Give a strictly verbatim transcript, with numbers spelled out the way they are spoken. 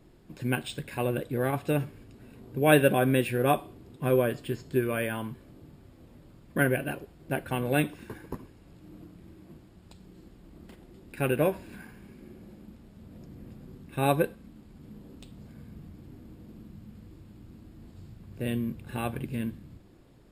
to match the colour that you're after. The way that I measure it up, I always just do a um, around about that, that kind of length. Cut it off, halve it, then halve it again.